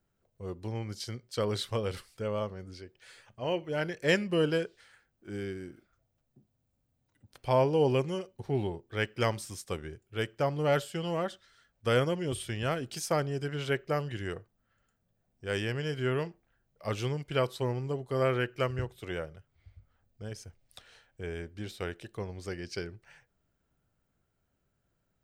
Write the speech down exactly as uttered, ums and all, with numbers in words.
Bunun için çalışmalarım devam edecek. Ama yani en böyle e, pahalı olanı Hulu. Reklamsız tabii. Reklamlı versiyonu var. Dayanamıyorsun ya. iki saniyede bir reklam giriyor. Ya yemin ediyorum Acun'un platformunda bu kadar reklam yoktur yani. Neyse. Ee, bir sonraki konumuza geçelim.